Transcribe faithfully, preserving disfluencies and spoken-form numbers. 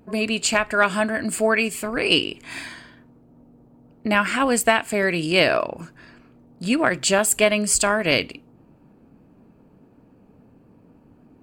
maybe chapter one hundred forty-three. Now, how is that fair to you? You are just getting started.